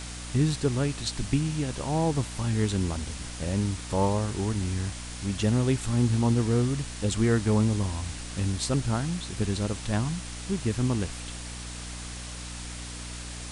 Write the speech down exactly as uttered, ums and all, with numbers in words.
His delight is to be at all the fires in London, and far or near, we generally find him on the road as we are going along, and sometimes, if it is out of town, we give him a lift.